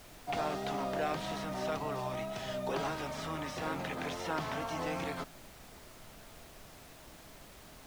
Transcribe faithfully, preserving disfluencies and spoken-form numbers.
Battono bracci senza colori, quella canzone sempre per sempre di De Gregori.